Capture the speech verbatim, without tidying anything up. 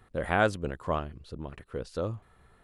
"There has been a crime," said Monte Cristo.